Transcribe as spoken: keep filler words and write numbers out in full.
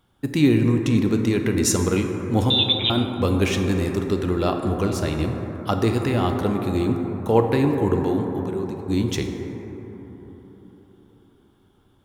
ആയിരത്തി എഴുന്നൂറ്റി ഇരുപത്തിയെട്ട് ഡിസംബറിൽ മുഹമ്മദ് ഖാൻ ബംഗഷിൻ്റെ നേതൃത്വത്തിലുള്ള മുഗൾ സൈന്യം അദ്ദേഹത്തെ ആക്രമിക്കുകയും കോട്ടയും കുടുംബവും ഉപരോധിക്കുകയും ചെയ്തു.